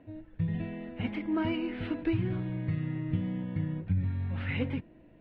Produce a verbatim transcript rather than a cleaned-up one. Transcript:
Het ik mij verbeel? Of het ik